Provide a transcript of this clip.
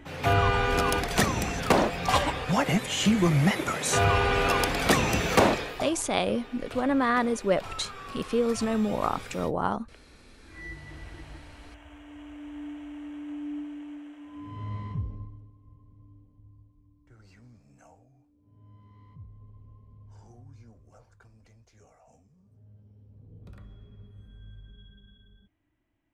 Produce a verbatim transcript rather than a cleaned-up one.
What if she remembers? They say that when a man is whipped, he feels no more after a while. Do you know who you welcomed into your home?